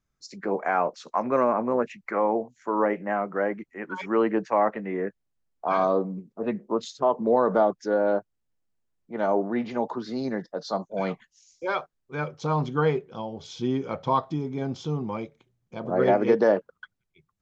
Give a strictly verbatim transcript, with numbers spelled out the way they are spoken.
is to go out. So I'm gonna I'm gonna let you go for right now, Greg. It was really good talking to you. Um, I think let's talk more about uh, you know, regional cuisine at, at some point. Yeah, that sounds great. I'll see. I'll talk to you again soon, Mike. Have a great day. Have a good day.